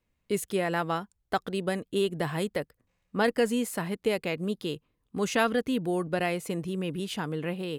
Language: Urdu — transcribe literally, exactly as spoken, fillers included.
اس کے علاوہ تقریباً ایک دہائی تک مرکزی ساہتیہ اکیڈمی کے مشاورتی بورڈ برائے سندھی میں بھی شامل رہے ۔